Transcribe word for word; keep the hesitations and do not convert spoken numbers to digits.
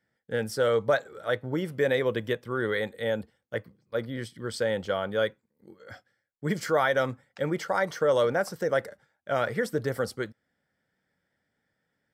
And so, but like we've been able to get through, and and like like you were saying, John, like we've tried them, and we tried Trello, and that's the thing. Like, uh, here's the difference, but